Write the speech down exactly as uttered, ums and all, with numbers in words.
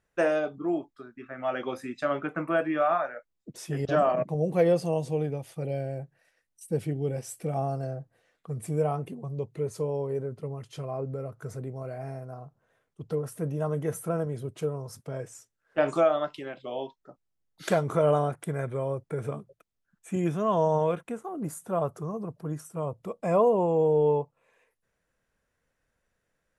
è brutto se ti fai male così, cioè manca il tempo di arrivare. Sì, E già, eh, comunque io sono solito a fare queste figure strane. Considera anche quando ho preso il retromarcia all'albero a casa di Morena. Tutte queste dinamiche strane mi succedono spesso. che ancora la macchina è rotta. Che ancora la macchina è rotta, esatto. Sì, sono perché sono distratto, sono troppo distratto. E ho